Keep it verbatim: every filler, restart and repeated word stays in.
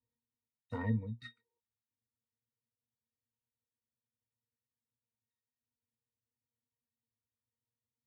Ai, muito.